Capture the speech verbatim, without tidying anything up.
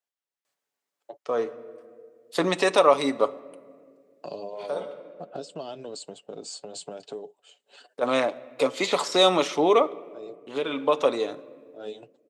طيب، فيلم تيتا رهيبة. حلو. اه اسمع عنه بس مش بس ما سمعتوش. تمام. كان في شخصية مشهورة ايوه غير البطل يعني، ايوه